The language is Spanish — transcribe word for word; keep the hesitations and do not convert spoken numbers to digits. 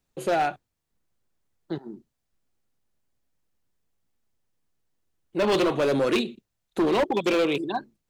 O sea, ujú. No, porque tú no puedes morir. Tú no, porque tú eres el original.